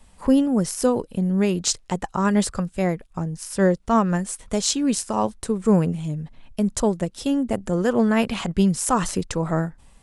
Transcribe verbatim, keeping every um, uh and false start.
Queen was so enraged at the honors conferred on Sir Thomas that she resolved to ruin him, and told the king that the little knight had been saucy to her.